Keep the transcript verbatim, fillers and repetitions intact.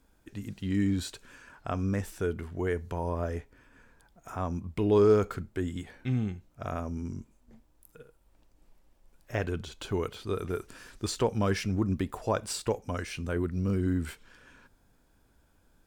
it used a method whereby um, blur could be mm. um, added to it. The, the, the stop motion wouldn't be quite stop motion. They would move